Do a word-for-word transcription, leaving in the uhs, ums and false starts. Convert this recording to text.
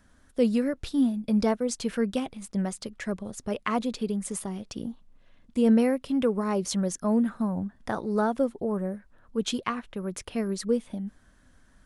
The European endeavors to forget his domestic troubles by agitating society. The American derives from his own home that love of order which he afterwards carries with him.